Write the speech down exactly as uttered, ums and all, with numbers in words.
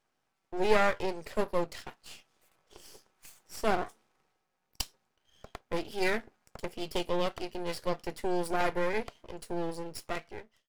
we are in Cocoa Touch. So, right here, if you take a look, you can just go up to Tools Library and Tools Inspector.